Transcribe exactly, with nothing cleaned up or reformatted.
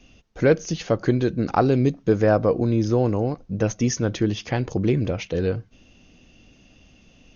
Plötzlich verkündeten alle Mitbewerber unisono, dass dies natürlich kein Problem darstelle.